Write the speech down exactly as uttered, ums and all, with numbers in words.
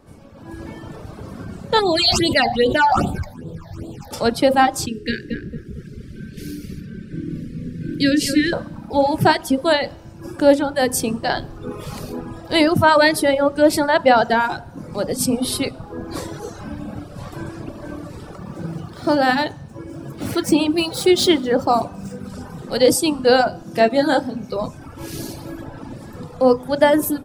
但我也没感觉到我缺乏情感。有时我无法体会歌中的情感，也无法完全用歌声来表达我的情绪。后来父亲因病去世之后，我的性格改变了很多。我孤单自